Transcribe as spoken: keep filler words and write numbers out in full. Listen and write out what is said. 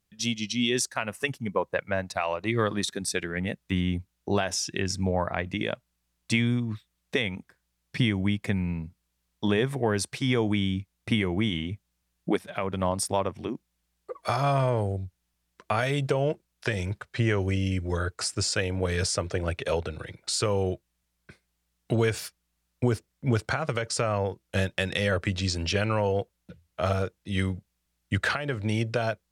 G G G is kind of thinking about that mentality, or at least considering it, the less is more idea. Do you think P O E can live, or is P O E P O E without an onslaught of loot? Oh, I don't think P O E works the same way as something like Elden Ring. So with with with Path of Exile and, and A R P Gs in general, uh, you you kind of need that